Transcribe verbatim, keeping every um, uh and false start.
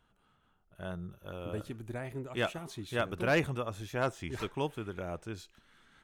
En, uh, een beetje bedreigende associaties. Ja, ja bedreigende toch? associaties, ja. Dat klopt inderdaad. Dus